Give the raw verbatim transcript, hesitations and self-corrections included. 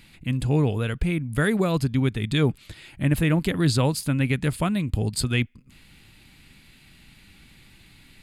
in total that are paid very well to do what they do. And if they don't get results, then they get their funding pulled. So they